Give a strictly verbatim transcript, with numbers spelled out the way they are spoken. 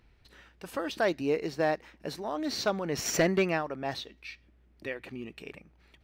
The first idea is that as long as someone is sending out a message, they're communicating.